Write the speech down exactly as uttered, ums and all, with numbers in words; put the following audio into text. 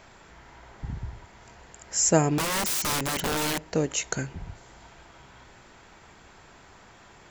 самая северная точка